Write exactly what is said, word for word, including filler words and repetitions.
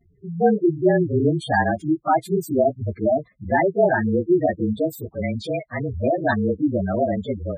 One विज्ञान गोयम शारांतली पांचवी सुवात म्हटल्यार जायत्या रानवटी जातींच्या सुकण्यांचे आनी हेर रानवटी जनावरांचे घर.